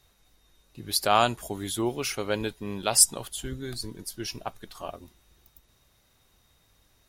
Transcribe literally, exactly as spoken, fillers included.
Die bis dahin provisorisch verwendeten Lastenaufzüge sind inzwischen abgetragen.